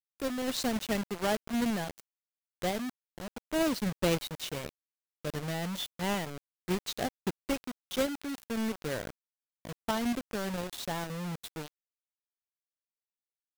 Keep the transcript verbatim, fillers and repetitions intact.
for more sunshine to ripen the nuts. Then let the frozen basin shake, but a man's hand reached up to pick it gently from the dirt and find the kernels sound and sweet.